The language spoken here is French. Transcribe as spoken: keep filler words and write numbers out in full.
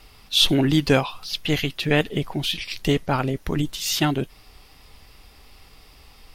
Son leader spirituel est consulté par les politiciens de